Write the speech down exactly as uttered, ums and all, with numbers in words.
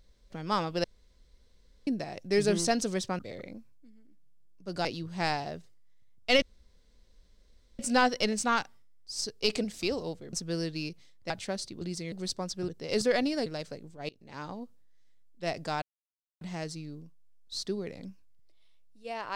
my mom, I'll be like, in that there's mm-hmm. a sense of responsibility, mm-hmm. but God, you have, and it, it's not, and it's not. It can feel over responsibility that trust you with these your responsibility with it. Is there any like life like right now that God has you stewarding? Yeah,